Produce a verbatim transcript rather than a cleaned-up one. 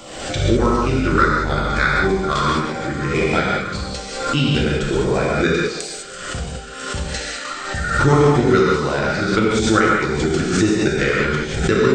or indirect contact with non-material items, even a toy like this. Gorilla Glass has been strengthened to resist the damage that would